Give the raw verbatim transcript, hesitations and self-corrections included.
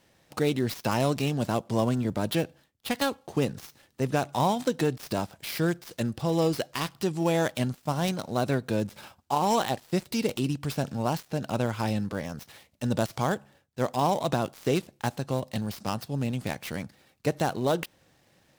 Upgrade your style game without blowing your budget? Check out Quince. They've got all the good stuff, shirts and polos, activewear, and fine leather goods, all at fifty to eighty percent less than other high-end brands. And the best part? They're all about safe, ethical, and responsible manufacturing. Get that luxury.